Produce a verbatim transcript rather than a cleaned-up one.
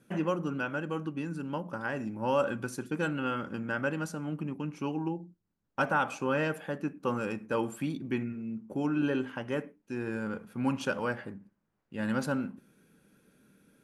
عادي برضو المعماري برضو بينزل موقع عادي، ما هو بس الفكرة ان المعماري مثلا ممكن يكون شغله اتعب شوية في حتة الت- التوفيق بين كل الحاجات آه، في منشأ واحد. يعني مثلا